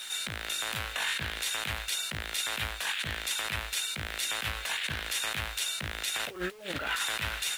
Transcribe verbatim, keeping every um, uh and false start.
kulunga